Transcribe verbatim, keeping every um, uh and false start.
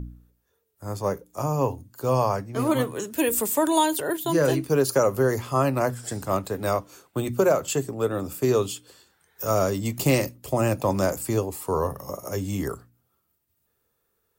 I was like, oh, God. You what, it, put it for fertilizer or something? Yeah, you put it's got a very high nitrogen content. Now, when you put out chicken litter in the fields, uh, you can't plant on that field for a, a year.